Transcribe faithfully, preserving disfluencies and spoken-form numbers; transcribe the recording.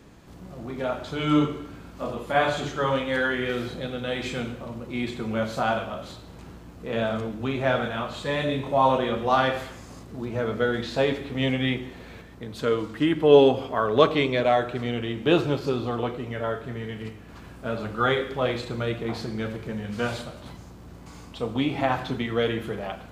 Uh, we got two of the fastest growing areas in the nation on the east and west side of us. And we have an outstanding quality of life. We have a very safe community. And so people are looking at our community, businesses are looking at our community as a great place to make a significant investment. So we have to be ready for that.